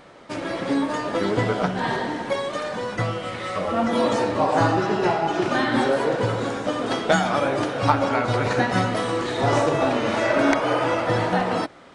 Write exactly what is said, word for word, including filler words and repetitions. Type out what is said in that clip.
لا، هذا حق